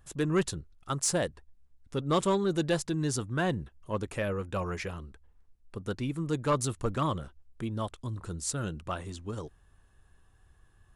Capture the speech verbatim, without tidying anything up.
It's been written and said that not only the destinies of men are the care of Dorozhand, but that even the gods of Pegana be not unconcerned by his will.